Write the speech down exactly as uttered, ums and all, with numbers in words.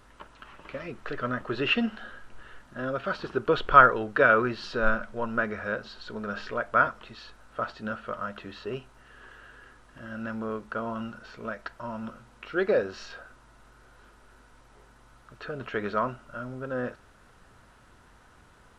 Okay, click on acquisition. Now the fastest the bus pirate will go is uh, one megahertz, so we're going to select that, which is fast enough for I two C. And then we'll go on, select on triggers. We'll turn the triggers on, and we're going to